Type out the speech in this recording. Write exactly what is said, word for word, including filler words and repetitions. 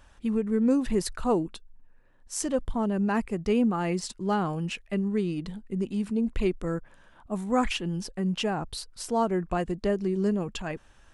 He would remove his coat, sit upon a macadamized lounge, and read, in the evening paper, of Russians and Japs slaughtered by the deadly linotype.